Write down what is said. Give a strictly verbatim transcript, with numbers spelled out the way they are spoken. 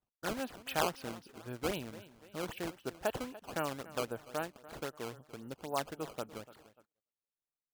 Ernest Challison's Vivain illustrates the petulant tone by the frank circle of mythological subjects.